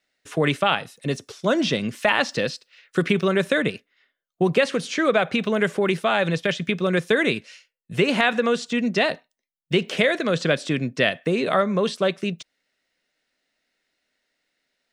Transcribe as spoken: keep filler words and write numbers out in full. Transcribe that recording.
forty-five, and it's plunging fastest for people under thirty. Well, guess what's true about people under forty-five, and especially people under thirty? They have the most student debt. They care the most about student debt. They are most likely to